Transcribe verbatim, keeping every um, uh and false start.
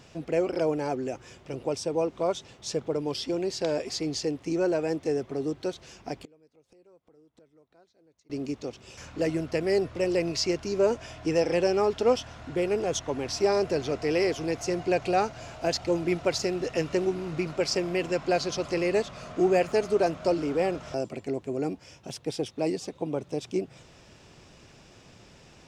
Un preu raonable, però en qualsevol cas se promociona i s'incentiva la venda de productes a quilòmetre zero, productes locals en els xiringuitos. L'Ajuntament pren la iniciativa i darrere nosaltres venen els comerciants, els hotelers. Un exemple clar és que un vint per cent, en tinc un vint per cent més de places hoteleres obertes durant tot l'hivern, perquè el que volem és que les platges se converteixin